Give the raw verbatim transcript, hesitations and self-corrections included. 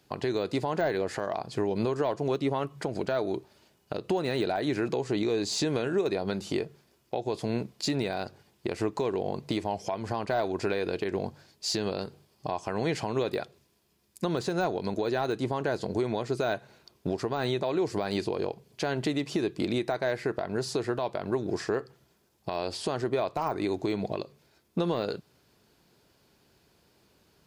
啊，这个地方债这个事儿啊，就是我们都知道，中国地方政府债务，呃，多年以来一直都是一个新闻热点问题，包括从今年也是各种地方还不上债务之类的这种新闻啊，很容易成热点。那么现在我们国家的地方债总规模是在五十万亿到六十万亿左右，占 G D P 的比例大概是百分之四十到百分之五十，呃，算是比较大的一个规模了。那么